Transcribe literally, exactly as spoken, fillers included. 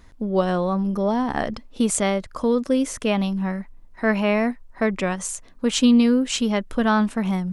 "Well, I'm glad," he said, coldly scanning her, her hair, her dress, which he knew she had put on for him.